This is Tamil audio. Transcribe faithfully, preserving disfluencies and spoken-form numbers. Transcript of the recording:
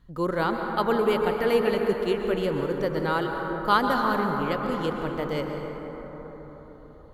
குர்ராம் அவளுடைய கட்டளைகளுக்கு கீழ்ப்படிய மறுத்ததனால் காந்தஹாரின் இழப்பு ஏற்பட்டது.